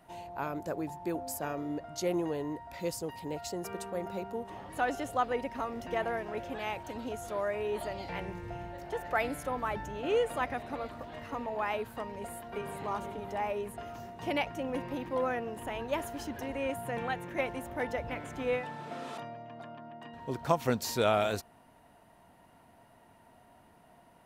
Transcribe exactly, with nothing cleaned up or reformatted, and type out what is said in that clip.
um, that we've built some genuine personal connections between people. So it's just lovely to come together and reconnect and hear stories and, and just brainstorm ideas. Like I've come, come away from this, these last few days connecting with people and saying, yes, we should do this and let's create this project next year. Well, the conference uh,